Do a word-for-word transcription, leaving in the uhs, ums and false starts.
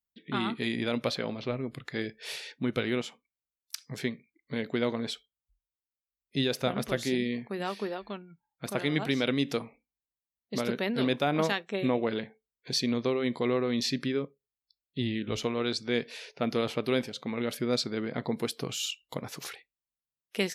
y, ah. y dar un paseo más largo porque es muy peligroso. En fin, eh, cuidado con eso. Y ya está, bueno, hasta pues aquí... Sí. Cuidado, cuidado con... Hasta con aquí mi gas. Primer mito. Estupendo. Vale, el metano o sea que... no huele. Es inodoro, incoloro, insípido y los olores de tanto las flatulencias como el gas ciudad se debe a compuestos con azufre. Que,